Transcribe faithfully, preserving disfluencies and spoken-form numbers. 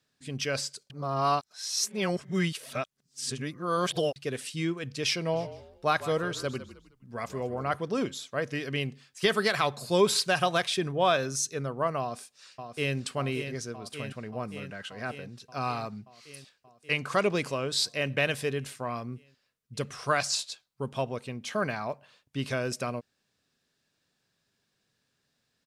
You can just get a few additional black voters that would Raphael Warnock would lose, right? The, I mean, can't forget how close that election was in the runoff in twenty. I guess it was twenty twenty-one when it actually happened. Um, incredibly close, and benefited from depressed Republican turnout because Donald